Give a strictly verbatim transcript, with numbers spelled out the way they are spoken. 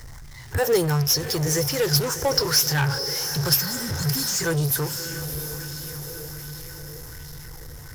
Pewnej nocy, kiedy Zefirek znów poczuł strach i postanowił odwiedzić rodziców,